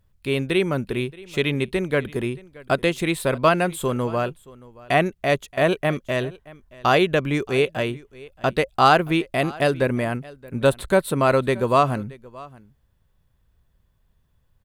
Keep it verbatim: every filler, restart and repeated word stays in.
ਕੇਂਦਰੀ ਮੰਤਰੀ ਸ਼੍ਰੀ ਨਿਤਿਨ ਗਡਕਰੀ ਅਤੇ ਸ਼੍ਰੀ Sarbanand Sonowal N H A M L, I W A ਆਈ ਅਤੇ ਆਰ ਵੀ ਐੱਨ ਐੱਲ ਦਰਮਿਆਨ ਦਸਤਖਤ ਸਮਾਰੋਹ ਦੇ ਗਵਾਹ ਹਨ।